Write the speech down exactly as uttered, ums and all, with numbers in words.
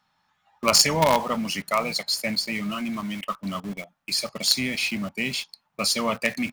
La seua obra musical és extensa i unànimement reconeguda, i s'aprecia així mateix la seua tècnica